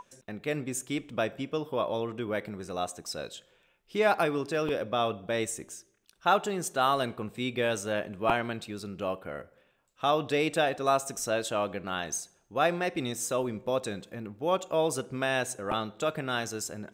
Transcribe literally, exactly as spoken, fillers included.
and can be skipped by people who are already working with Elasticsearch. Here I will tell you about basics. How to install and configure the environment using Docker. How data at Elasticsearch are organized. Why mapping is so important and what all that mess around tokenizers and